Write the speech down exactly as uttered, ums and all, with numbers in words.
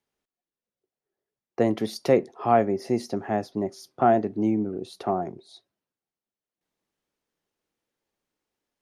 The interstate highway system has been expanded numerous times.